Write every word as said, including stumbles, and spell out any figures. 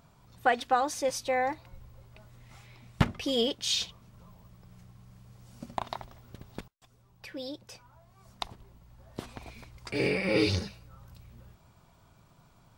Fudgeball's sister, Peach, Tweet,